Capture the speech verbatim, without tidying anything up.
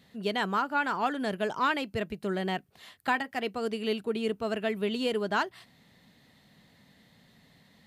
என மாகாண ஆளுநர்கள் ஆணை பிறப்பித்துள்ளனர். கடற்கரை பகுதிகளில் குடியிருப்பவர்கள் வெளியேறுவதால்